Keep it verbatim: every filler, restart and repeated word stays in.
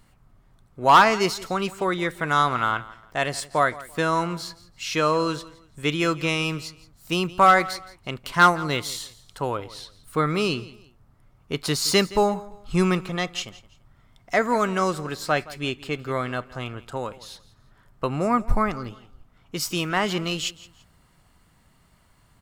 Why this twenty-four year phenomenon that has sparked films, shows, video games, theme parks, and countless toys? For me, it's a simple human connection. Everyone knows what it's like to be a kid growing up playing with toys. But more importantly, it's the imagination.